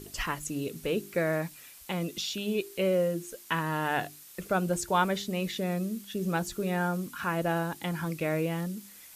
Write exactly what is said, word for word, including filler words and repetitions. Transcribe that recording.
Tassie Baker, and she is uh, from the Squamish Nation. She's Musqueam, Haida, and Hungarian,